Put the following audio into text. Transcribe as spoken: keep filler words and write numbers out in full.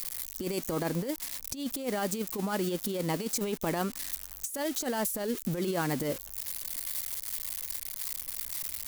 இதைத் தொடர்ந்து D K Rajiv Kumar இயக்கிய நகைச்சுவை படம் சல் சலா சல் வெளியானது.